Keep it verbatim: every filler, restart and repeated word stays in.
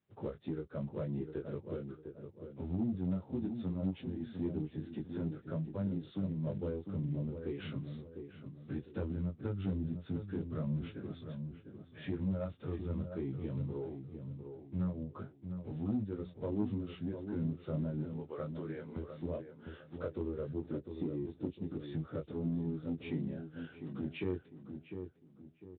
Квартира компании Tetrapad. В Лунде находится научно-исследовательский центр компании Sony Mobile Communications. Представлена также медицинская промышленность. Фирмы AstraZeneca и Gemro. Наука. В Лунде расположена шведская национальная лаборатория MaxLab, в которой работает серия источников синхронного излучения, включает, включает, включает